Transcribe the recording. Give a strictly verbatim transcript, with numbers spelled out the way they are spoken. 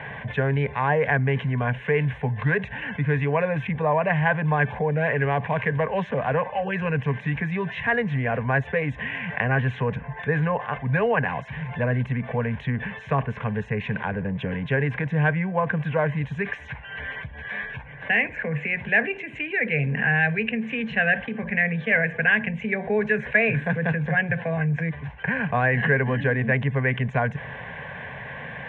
Joni, I am making you my friend for good because you're one of those people I want to have in my corner and in my pocket, but also I don't always want to talk to you because you'll challenge me out of my space. And I just thought there's no no one else that I need to be calling to start this conversation other than Joni. Joni, it's good to have you. Welcome to Drive three to six. Thanks, Kosi. It's lovely to see you again. Uh, we can see each other. People can only hear us, but I can see your gorgeous face, which is wonderful on Zoom. Oh, incredible, Joni. Thank you for making time to...